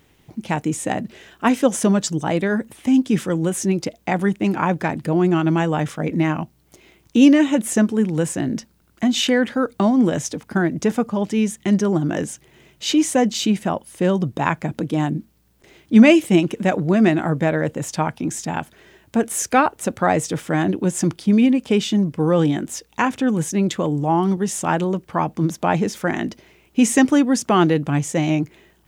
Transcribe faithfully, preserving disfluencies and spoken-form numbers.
Kathy said, "I feel so much lighter. Thank you for listening to everything I've got going on in my life right now." Ina had simply listened and shared her own list of current difficulties and dilemmas. She said she felt filled back up again. You may think that women are better at this talking stuff, but Scott surprised a friend with some communication brilliance after listening to a long recital of problems by his friend. He simply responded by saying,